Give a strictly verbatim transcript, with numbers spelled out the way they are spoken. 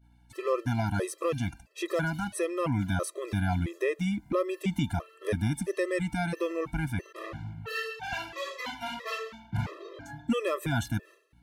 de la Rise Project și care a dat semnalul de ascundere a lui Teti la Mititica. Vedeți câte merite are domnul prefect. Nu ne-am fi așteptat